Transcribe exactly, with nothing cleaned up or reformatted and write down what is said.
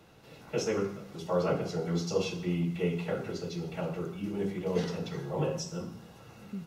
Yes, they would, as far as I'm concerned, there still should be gay characters that you encounter, even if you don't intend to romance them.